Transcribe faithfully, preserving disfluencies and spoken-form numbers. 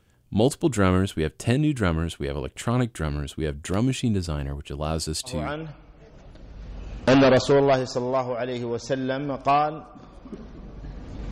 Multiple drummers, we have ten new drummers, we have electronic drummers, we have Drum Machine Designer, which allows us to... أن رسول الله صلى الله عليه وسلم قال